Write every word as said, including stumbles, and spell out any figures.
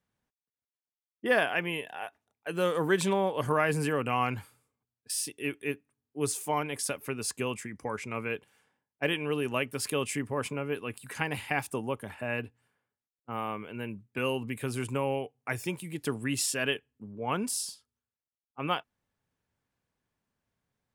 Yeah, I mean, uh, the original Horizon Zero Dawn, s- it, it was fun except for the skill tree portion of it. I didn't really like the skill tree portion of it. Like you kind of have to look ahead um, and then build because there's no. I think you get to reset it once. I'm not